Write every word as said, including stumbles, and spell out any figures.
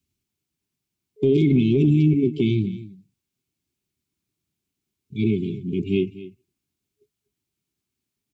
कोई मालूम है वो क्या है? अरे वाह, बधाई।